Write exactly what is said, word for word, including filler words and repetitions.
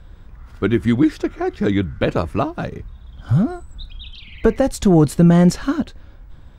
But if you wish to catch her, you'd better fly. Huh? But that's towards the man's hut.